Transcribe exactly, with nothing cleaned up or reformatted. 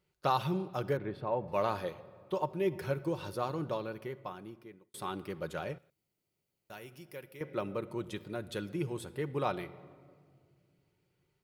تاہم اگر رساؤ بڑا ہے تو اپنے گھر کو ہزاروں ڈالر کے پانی کے نقصان کے بجائے ادائیگی کر کے پلمبر کو جتنا جلدی ہو سکے بلا لیں۔